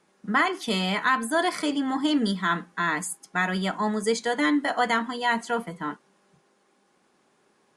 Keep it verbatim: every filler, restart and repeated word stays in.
بلکه ابزار خیلی مهمی هم است برای آموزش دادن به آدم‌های اطرافتان.